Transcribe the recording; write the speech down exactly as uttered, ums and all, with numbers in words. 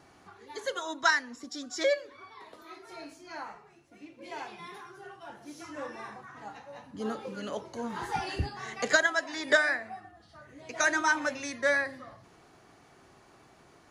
Isa may uban, si Chinchin? Chinchin siya. Si Bibian. Ginu ginuok ko. Ikaw na mag-leader. Ikaw na ang mag-leader.